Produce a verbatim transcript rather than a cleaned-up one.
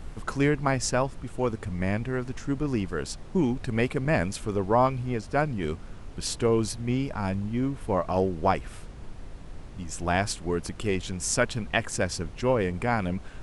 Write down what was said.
have cleared myself before the commander of the true believers, who, to make amends for the wrong he has done you, bestows me on you for a wife." These last words occasioned such an excess of joy in Ganem